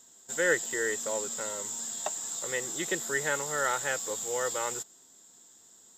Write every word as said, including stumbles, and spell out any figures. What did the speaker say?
Very curious all the time. I mean, you can free handle her, I have before, but I'm just